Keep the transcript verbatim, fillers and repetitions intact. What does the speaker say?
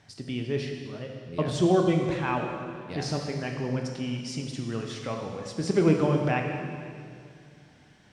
is to be his issue, right? Yeah. Absorbing power yeah. is something that Glowinski seems to really struggle with, specifically going back